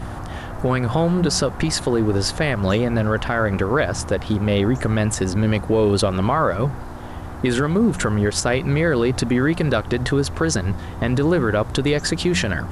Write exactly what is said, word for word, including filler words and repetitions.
going home to sup peacefully with his family and then retiring to rest that he may recommence his mimic woes on the morrow, is removed from your sight merely to be reconducted to his prison and delivered up to the executioner.